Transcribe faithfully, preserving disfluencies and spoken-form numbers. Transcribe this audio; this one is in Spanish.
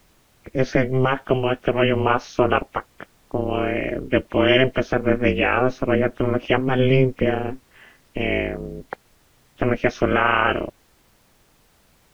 Ese es más como este rollo más solar pack, como de, de poder empezar desde ya a desarrollar tecnologías más limpias, eh, tecnología solar, o